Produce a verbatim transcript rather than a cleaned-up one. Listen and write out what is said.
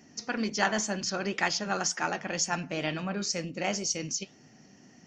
per mitjà d'ascensor i caixa de l'escala carrer Sant Pere, números cent tres i cent cinc.